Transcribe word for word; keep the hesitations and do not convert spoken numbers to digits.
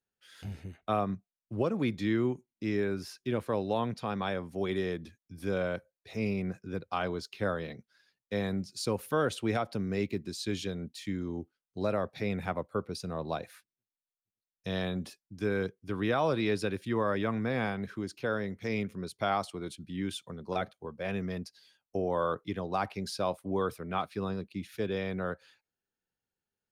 Mhm. Um, what do we do is, you know, for a long time, I avoided the pain that I was carrying. And so, first, we have to make a decision to let our pain have a purpose in our life. And the the reality is that if you are a young man who is carrying pain from his past, whether it's abuse or neglect or abandonment, or you know lacking self worth or not feeling like you fit in, or